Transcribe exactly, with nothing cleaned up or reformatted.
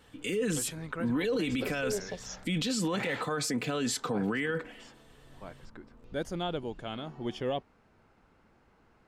is really, because if you just look at Carson Kelly's career, that's another volcano which erupted